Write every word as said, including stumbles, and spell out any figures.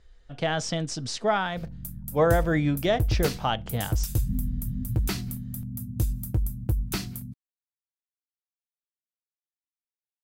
Podcasts and subscribe wherever you get your podcasts.